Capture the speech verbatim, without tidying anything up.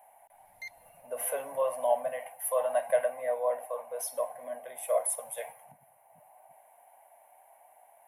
The film was nominated for an Academy Award for Best Documentary Short Subject.